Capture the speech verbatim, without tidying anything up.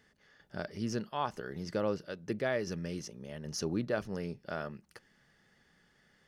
Uh, he's an author, and he's got all this, uh, the guy is amazing, man. And so we definitely, um,